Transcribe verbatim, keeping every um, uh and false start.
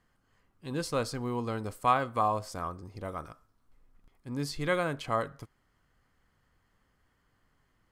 In this lesson, we will learn the five vowel sounds in hiragana. In this hiragana chart, the